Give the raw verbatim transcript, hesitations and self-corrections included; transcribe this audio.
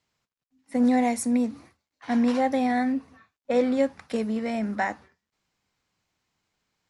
Señora Smith, amiga de Anne Elliot que vive en Bath.